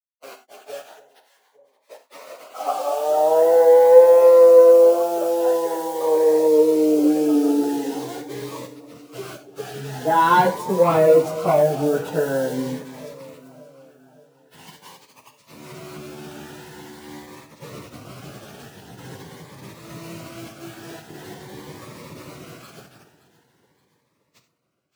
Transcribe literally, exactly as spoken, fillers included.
That's why it's called Return.